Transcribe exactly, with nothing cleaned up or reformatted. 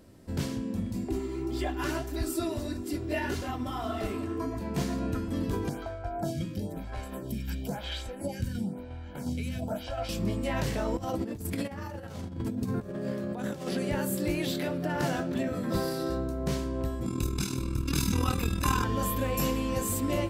Я отвезу тебя домой. Ты окажешься рядом и обожжешь меня холодным взглядом. Похоже, я слишком тороплюсь. Ну а когда настроение сменится,